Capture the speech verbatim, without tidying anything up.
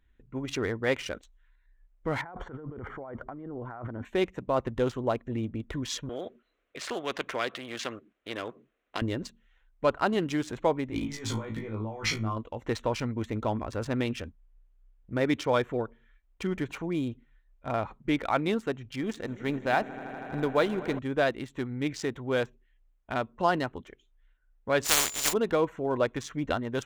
booster erections. Perhaps a little bit of fried onion will have an effect, but the dose will likely be too small. It's still worth a try to use some, you know, onions. But onion juice is probably the easiest way to get a large amount of testosterone boosting compounds, as I mentioned. Maybe try for two to three uh, big onions that you juice and drink that. And the way you can do that is to mix it with uh, pineapple juice, right? So you want to go for like the sweet onion. There's